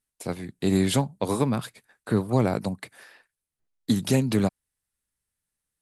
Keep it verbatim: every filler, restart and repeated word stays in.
T'as vu? Et les gens remarquent que voilà, donc, ils gagnent de l'argent.